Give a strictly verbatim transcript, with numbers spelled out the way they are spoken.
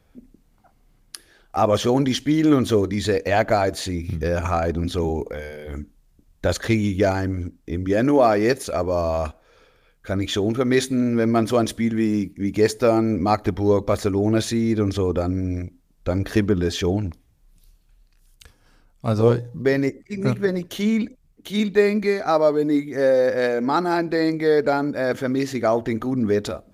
Aber schon die Spiele und so, diese Ehrgeizigkeit und so, äh, das kriege ich ja im, im Januar jetzt, aber kann ich schon vermissen, wenn man so ein Spiel wie, wie gestern, Magdeburg, Barcelona sieht und so, dann, dann kribbelt es schon. Also wenn ich, nicht ja. wenn ich Kiel, Kiel denke, aber wenn ich äh, Mannheim denke, dann äh, vermisse ich auch den guten Wetter.